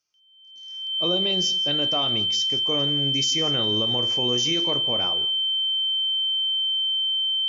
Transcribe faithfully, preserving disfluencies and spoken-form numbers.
Elements anatòmics que condicionen la morfologia corporal.